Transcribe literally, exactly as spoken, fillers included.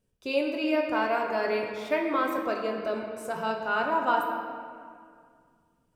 केन्द्रीयकारागारे षण्मासपर्यन्तं सः कारावासः